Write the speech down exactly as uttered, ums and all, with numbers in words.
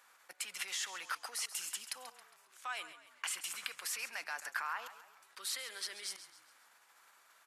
Ti dve šoli, kako se ti zdi to? Fajn. A se ti zdi kaj posebnega? Zakaj? Posebno se mi zdi.